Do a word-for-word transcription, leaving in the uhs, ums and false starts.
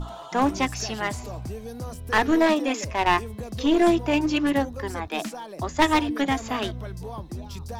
到着します。危ないですから、黄色い点字ブロックまでお下がりください。